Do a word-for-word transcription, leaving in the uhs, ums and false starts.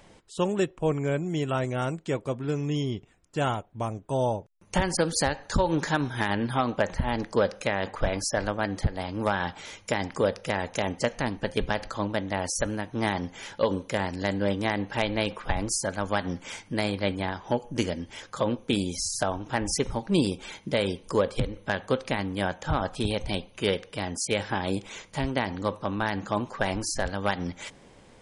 สงฤทธิ์พลเงินมีรายงานเกี่ยวกับเรื่องนี้จากบางกอกท่านสมศักดิ์ทงคำหารรองประธานกวดกาแขวงสารวันแถลงว่าการกวดกาการจัดตั้งปฏิบัติของบรรดาสำนักงานองค์การและหน่วยงานภายในแขวงสารวันในระยะหกเดือนของปีสองพันสิบหกนี้ได้กวดเห็นปรากฏการณ์ย่อท่อที่เฮ็ดให้เกิดการเสียหายทางด้านงบประมาณของแขวงสารวัน